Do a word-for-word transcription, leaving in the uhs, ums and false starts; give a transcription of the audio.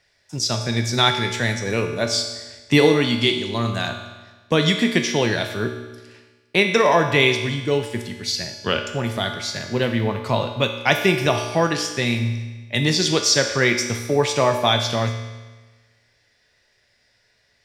and something, it's not going to translate over. That's the older you get, you learn that. But you could control your effort. And there are days where you go fifty percent, right. twenty-five percent, whatever you want to call it. But I think the hardest thing, and this is what separates the four-star, five-star